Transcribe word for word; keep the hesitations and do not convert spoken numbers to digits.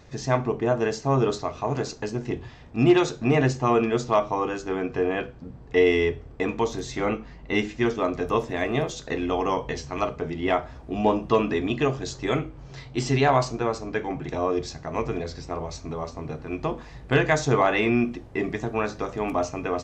que sean propiedad del Estado de los trabajadores. Es decir, ni, los, ni el Estado ni los trabajadores deben tener eh, en posesión edificios durante doce años. El logro estándar pediría un montón de microgestión y sería bastante, bastante complicado de ir sacando. Tendrías que estar bastante, bastante atento. Pero el caso de Bahrein empieza con una situación bastante, bastante